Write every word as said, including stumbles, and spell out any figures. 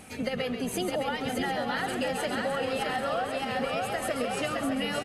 de veinticinco años nada más, que es el goleador de esta selección.